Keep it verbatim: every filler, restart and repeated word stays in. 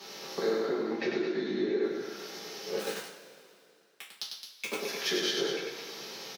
Welcome to the video. Just